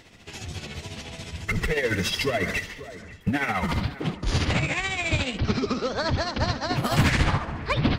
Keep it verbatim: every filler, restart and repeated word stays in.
Prepare to strike. Now. Hey, hey!